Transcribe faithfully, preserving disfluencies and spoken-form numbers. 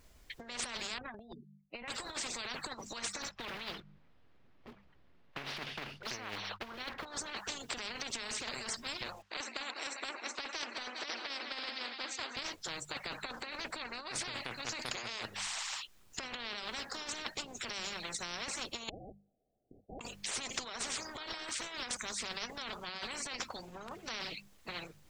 me salían a mí. Era como si fueran compuestas por mí. O sea, una cosa increíble. Yo decía, Dios mío, esta, esta, esta cantante me, me leyó el pensamiento, esta cantante me conoce, no sé qué. Pero era una cosa increíble, ¿sabes? Y, y si tú haces un balance de las canciones normales del común, del, del